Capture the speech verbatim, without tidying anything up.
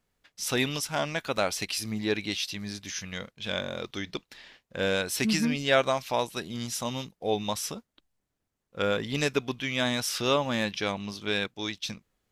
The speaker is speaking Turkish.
sayımız her ne kadar sekiz milyarı geçtiğimizi düşünüyor, e, duydum. E, Hı sekiz hı. milyardan fazla insanın olması, e, yine de bu dünyaya sığamayacağımız ve bu için